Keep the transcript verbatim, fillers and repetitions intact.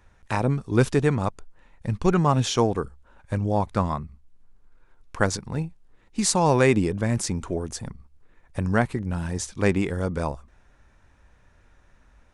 Adam lifted him up and put him on his shoulder and walked on. Presently he saw a lady advancing towards him, and recognized Lady Arabella.